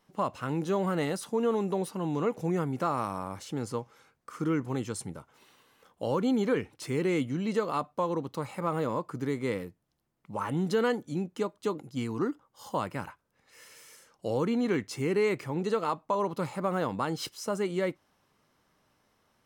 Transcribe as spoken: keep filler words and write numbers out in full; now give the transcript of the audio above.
오빠 방정환의 소년운동 선언문을 공유합니다 하시면서 글을 보내주셨습니다. 어린이를 재래의 윤리적 압박으로부터 해방하여 그들에게 완전한 인격적 예우를 허하게 하라. 어린이를 재래의 경제적 압박으로부터 해방하여 만 열네 세 이하의